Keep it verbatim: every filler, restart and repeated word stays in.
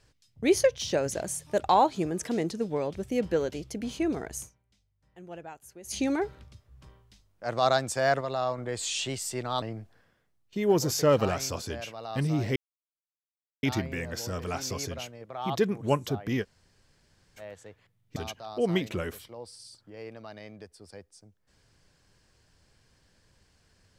Research shows us that all humans come into the world with the ability to be humorous. And what about Swiss humor? He was a serverless sausage, and he hated being a serverless sausage. He didn't want to be a sausage or meatloaf.